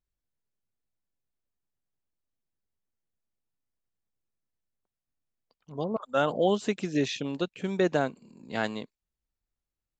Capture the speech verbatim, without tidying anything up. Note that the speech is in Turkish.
Valla ben on sekiz yaşımda tüm beden, yani